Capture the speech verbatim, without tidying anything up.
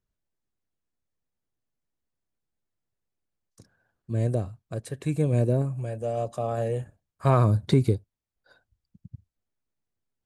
मैदा। अच्छा ठीक है, मैदा। मैदा का है। हाँ हाँ ठीक है।